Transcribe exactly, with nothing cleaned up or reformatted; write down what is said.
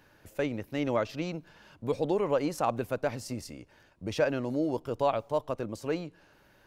ألفين واثنين وعشرين بحضور الرئيس عبد الفتاح السيسي بشأن نمو قطاع الطاقة المصري